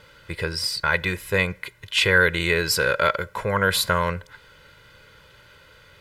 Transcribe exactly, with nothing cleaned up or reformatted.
because I do think charity is a, a cornerstone